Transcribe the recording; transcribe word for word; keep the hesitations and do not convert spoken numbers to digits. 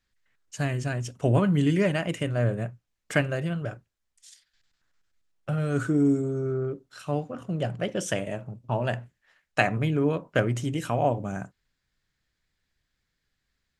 ใช่ใช่ผมว่ามันมีเรื่อยๆนะไอเทรนด์อะไรแบบเนี้ยเทรนด์อะไรที่มันแบบเออคือเขาก็คงอยากได้กระแสของเขาแหละแต่ไม่รู้ว่าแต่วิธีที่เขาออกมา